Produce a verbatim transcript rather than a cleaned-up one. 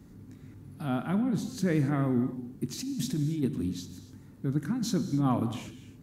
Uh, I want to say how, it seems to me at least, that the concept of knowledge